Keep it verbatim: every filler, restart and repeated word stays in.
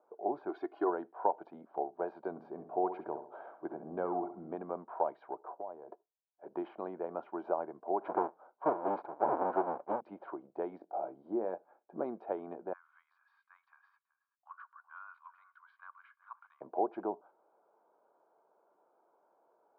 Also secure a property for residents in Portugal with no minimum price required. Additionally, they must reside in Portugal for at least one hundred eighty-three days per year to maintain their visa status. Entrepreneurs looking to establish a company in Portugal